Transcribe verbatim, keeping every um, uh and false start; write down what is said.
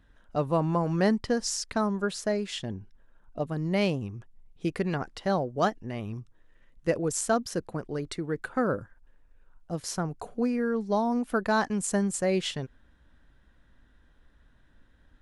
of a momentous conversation, of a name, he could not tell what name, that was subsequently to recur, of some queer, long-forgotten sensation